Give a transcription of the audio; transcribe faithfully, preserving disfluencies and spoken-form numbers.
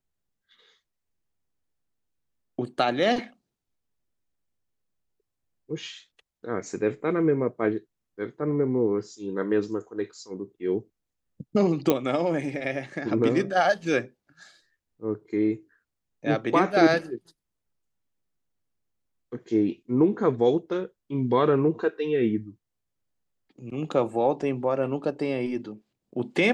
O talher? Oxi. Ah, você deve estar na mesma página. Deve estar no mesmo, assim, na mesma conexão do que eu. Não tô, não. É Não? habilidade, velho. Ok. É O quatro. habilidade. Ok. Nunca volta, embora nunca tenha ido. Nunca volta, embora nunca tenha ido. O tempo?